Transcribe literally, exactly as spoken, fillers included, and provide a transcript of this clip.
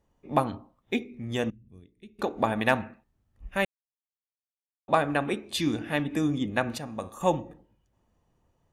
bằng x nhân với x cộng ba mươi lăm. hai ba mươi lăm x trừ hai mươi tư nghìn năm trăm bằng không.